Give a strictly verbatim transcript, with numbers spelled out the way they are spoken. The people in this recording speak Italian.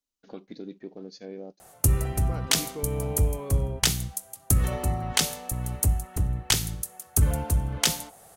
ha colpito di più quando sei arrivato? Ma ti dico...